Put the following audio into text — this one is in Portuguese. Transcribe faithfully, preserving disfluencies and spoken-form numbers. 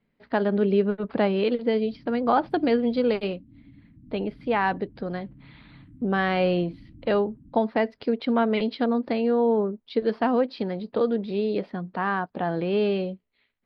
ficar lendo livro para eles, e a gente também gosta mesmo de ler, tem esse hábito, né? Mas eu confesso que ultimamente eu não tenho tido essa rotina de todo dia sentar para ler.